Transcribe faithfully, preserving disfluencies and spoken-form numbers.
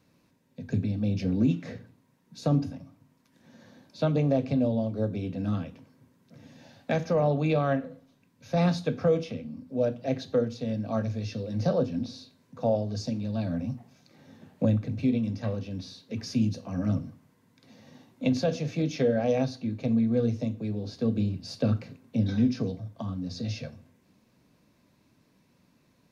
It could be a major leak, something. Something that can no longer be denied. After all, we are fast approaching what experts in artificial intelligence call the singularity, when computing intelligence exceeds our own. In such a future, I ask you, can we really think we will still be stuck in neutral on this issue?